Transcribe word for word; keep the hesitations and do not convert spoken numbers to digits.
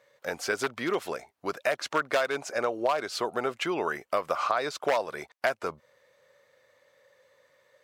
and says it beautifully, with expert guidance and a wide assortment of jewelry of the highest quality at the